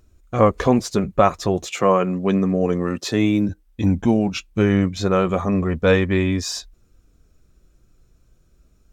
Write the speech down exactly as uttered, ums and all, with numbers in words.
Our constant battle to try and win the morning routine, engorged boobs and over-hungry babies.